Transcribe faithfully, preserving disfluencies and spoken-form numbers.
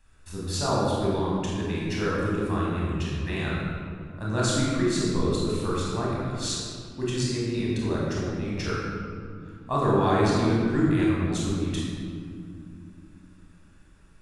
themselves belong to the nature of the divine image in man, unless we presuppose the first likeness, which is in the intellectual nature. Otherwise, even brute animals would be too